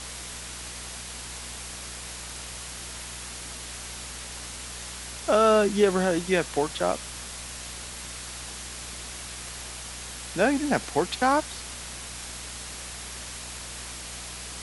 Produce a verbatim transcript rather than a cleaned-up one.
Uh, you ever had, you have pork chop? No, you didn't have pork chops?